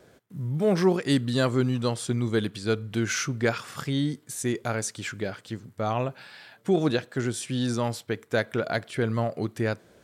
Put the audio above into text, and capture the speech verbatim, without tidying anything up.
Bonjour et bienvenue dans ce nouvel épisode de Sugar Free, c'est Areski Sugar qui vous parle. Pour vous dire que je suis en spectacle actuellement au théâtre